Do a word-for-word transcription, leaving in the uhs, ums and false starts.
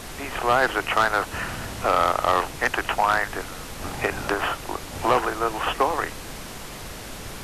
These lives are trying to uh, are intertwined in, in this lovely little story.